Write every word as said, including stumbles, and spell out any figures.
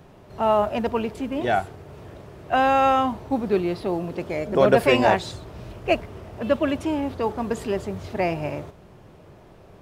Uh, in de politiedienst? Ja. Uh, hoe bedoel je zo moeten kijken? Door, Door de, de vingers. vingers. Kijk, de politie heeft ook een beslissingsvrijheid.